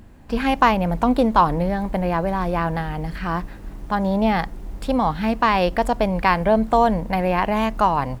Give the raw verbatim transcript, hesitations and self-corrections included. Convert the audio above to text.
ที่ให้ไปเนี่ยมันต้องกินต่อเนื่องเป็นระยะเวลายาวนานนะคะตอนนี้เนี่ยที่หมอให้ไปก็จะเป็นการเริ่มต้นในระยะแรกก่อน